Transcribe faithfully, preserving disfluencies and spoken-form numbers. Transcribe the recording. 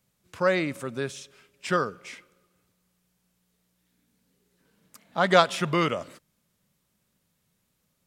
Pray for this church. I got Shibuda.